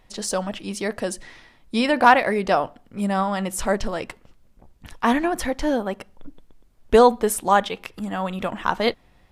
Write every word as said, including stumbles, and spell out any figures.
It's just so much easier because you either got it or you don't, you know, and it's hard to like, I don't know, it's hard to like build this logic, you know, when you don't have it.